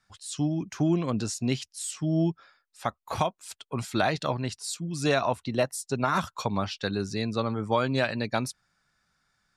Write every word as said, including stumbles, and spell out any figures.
zu tun und es nicht zu verkopft und vielleicht auch nicht zu sehr auf die letzte Nachkommastelle sehen, sondern wir wollen ja in eine ganz